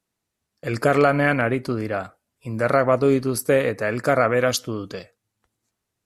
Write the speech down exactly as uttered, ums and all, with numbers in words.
Elkarlanean aritu dira, indarrak batu dituzte eta elkar aberastu dute.